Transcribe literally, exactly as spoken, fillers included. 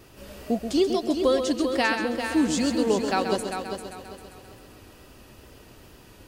O quinto ocupante do carro fugiu do local do acidente.